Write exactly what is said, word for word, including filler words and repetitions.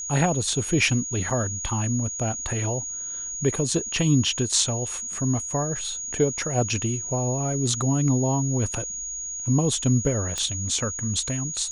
I had a sufficiently hard time with that tale, because it changed itself from a farce to a tragedy while I was going along with it, a most embarrassing circumstance.